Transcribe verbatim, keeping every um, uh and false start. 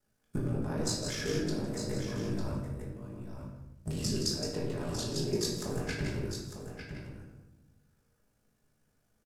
Wenn man weiß, was schön sein kann, denkt man ja. Diese Zeit der Jahres ist voller Stille.